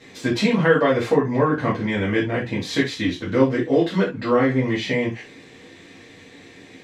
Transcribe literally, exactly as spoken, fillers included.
The team hired by the Ford Motor Company in the mid nineteen sixties to build the ultimate driving machine